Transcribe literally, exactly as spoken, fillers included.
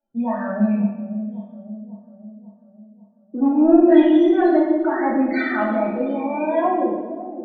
ยังรู้ไหมเนี่ยมันกลายเป็นข่าวใหญ่ไปแล้ว